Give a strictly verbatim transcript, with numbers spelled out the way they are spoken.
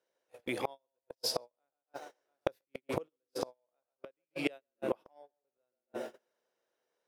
بهذا الساعة ففي كل ساعة وليا وحافظا